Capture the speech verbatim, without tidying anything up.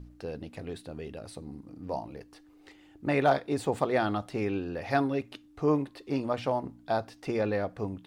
ni kan lyssna vidare som vanligt. Maila i så fall gärna till henrik punkt ingvarsson at telia punkt